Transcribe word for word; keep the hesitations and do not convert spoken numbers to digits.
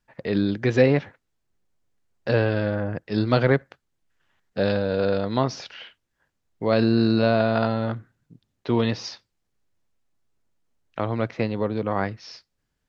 الجزائر، آه المغرب، آه مصر، ولا تونس؟ اقولهم لك تاني برضو لو عايز.